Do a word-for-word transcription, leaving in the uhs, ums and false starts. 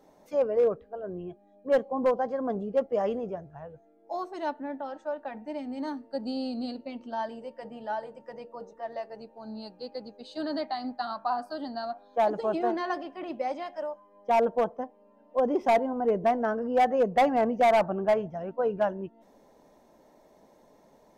ਛੇ ਵੇਲੇ ਉੱਠ ਖਲੋਨੀ ਆ ਮੇਰੇ ਕੋਲ ਬਹੁਤਾ ਚਿਰ ਮੰਜੀ ਤੇ ਪਿਆ ਹੀ ਨਹੀਂ ਜਾਂਦਾ ਹੈਗਾ ਉਹ ਫਿਰ ਆਪਣਾ ਟੌਰ ਸ਼ੋਰ ਕੱਢਦੇ ਰਹਿੰਦੇ ਨਾ ਕਦੀ ਨੀਲ ਪੇਂਟ ਲਾ ਲਈ ਤੇ ਕਦੀ ਲਾ ਲਈ ਤੇ ਕਦੇ ਕੁਝ ਕਰ ਲਿਆ ਕਦੀ ਪੋਨੀ ਅੱਗੇ ਕਦੀ ਪਿੱਛੇ ਉਹਨਾਂ ਦਾ ਟਾਈਮ ਤਾਂ ਪਾਸ ਹੋ ਜਾਂਦਾ ਵਾ ਤੁਸੀਂ ਉਹਨਾਂ ਲੱਗੇ ਘੜੀ ਬਹਿ ਜਾ ਕਰੋ ਚੱਲ ਪੁੱਤ ਉਹਦੀ ਸਾਰੀ ਉਮਰ ਏਦਾਂ ਹੀ ਲੰਘ ਗਈ ਆ ਤੇ ਏਦਾਂ ਹੀ ਮੈਂ ਨਹੀਂ ਚਾਹ ਰੱਬ ਨੰਗਾਈ ਜਾਵੇ ਕੋਈ ਗੱਲ ਨਹੀਂ